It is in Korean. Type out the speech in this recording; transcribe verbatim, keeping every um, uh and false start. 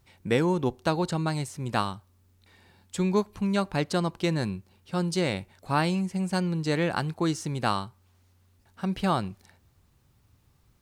매우 높다고 전망했습니다. 중국 풍력 발전 업계는 현재 과잉 생산 문제를 안고 있습니다. 한편